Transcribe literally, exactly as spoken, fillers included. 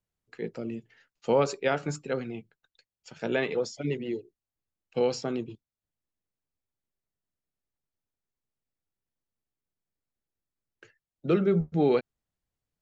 في ايطاليا. فهو يعرف ناس كتير قوي هناك، فخلاني يوصلني بيه. فهو وصلني بيه. دول بيبقوا